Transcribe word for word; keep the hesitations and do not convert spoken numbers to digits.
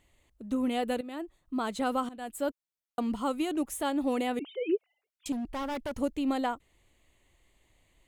धुण्यादरम्यान माझ्या वाहनाचं संभाव्य नुकसान होण्याविषयी चिंता वाटत होती मला.